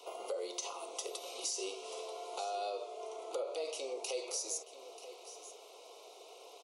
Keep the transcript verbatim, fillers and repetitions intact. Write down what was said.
very talented, you see. Uh, but baking cakes is